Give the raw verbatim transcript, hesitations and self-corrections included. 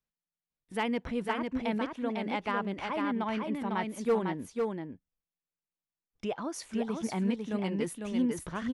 Seine privaten Ermittlungen ergaben keine neuen Informationen. Die ausführlichen Ermittlungen des Teams brachten